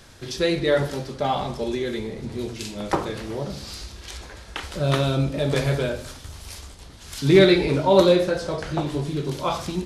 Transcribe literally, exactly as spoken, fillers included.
Twee derde van het totaal aantal leerlingen in Hilversum vertegenwoordigd. Um, en we hebben leerlingen in alle leeftijdscategorieën van vier tot achttien